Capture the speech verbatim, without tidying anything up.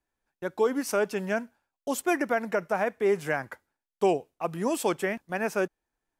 या कोई भी सर्च इंजन, उस पर डिपेंड करता है पेज रैंक। तो अब यूं सोचें, मैंने सर्च